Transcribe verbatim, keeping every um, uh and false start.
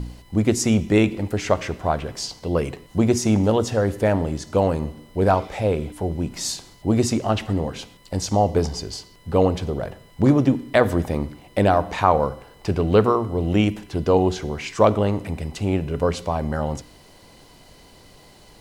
We could see big infrastructure projects delayed. We could see military families going without pay for weeks. We could see entrepreneurs and small businesses go into the red. We will do everything in our power to deliver relief to those who are struggling and continue to diversify Maryland's